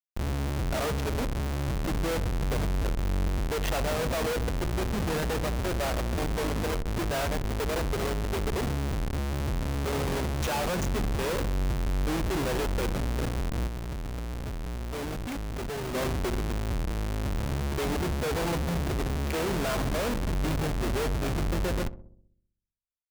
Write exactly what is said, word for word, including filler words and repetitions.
তারা হচ্ছে কি সাধারণত আমাদের প্রত্যেকটি জেলাতে পাচ্ছে বা জায়গাটা হতে পারে পরিবর্তিত করুন চার্জ ক্ষেত্রে দুইটি মেজর টাইপ আছে পজিটিভ এবং নন পজিটিভ। পজিটিভ টাইপের মধ্যে নাম্বার দুই থেকে দুই থেকে